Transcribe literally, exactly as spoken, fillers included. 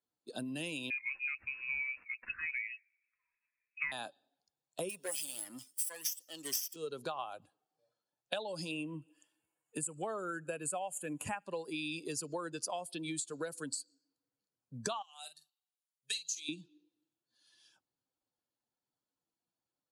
a name that Abraham first understood of God. Elohim is a word that is often, capital E, is a word that's often used to reference God, big G.